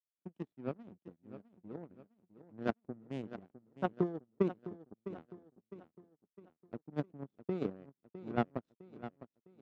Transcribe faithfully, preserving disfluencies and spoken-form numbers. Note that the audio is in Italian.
Successivamente, nella commedia, è stato spesso copiato. Alcune atmosfere, la